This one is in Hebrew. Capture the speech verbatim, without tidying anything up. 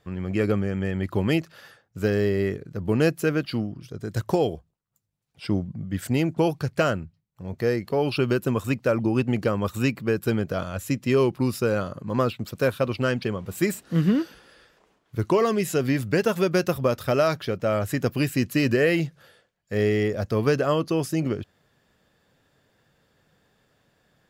אני מגיע גם מקומית, זה, אתה בונה צוות שהוא, את הקור, שהוא בפנים קור קטן, אוקיי? קור שבעצם מחזיק את האלגוריתמיקה, מחזיק בעצם את ה-סי טי או פלוס ממש מפתח אחד או שניים שהם הבסיס, mm-hmm. וכל המסביב, בטח ובטח בהתחלה, כשאתה עשית פרי-סיד סיד A, אתה עובד אאוטסורסינג,